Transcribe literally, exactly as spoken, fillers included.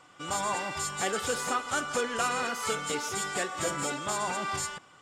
Elle se sent un peu lasse et si quelques moments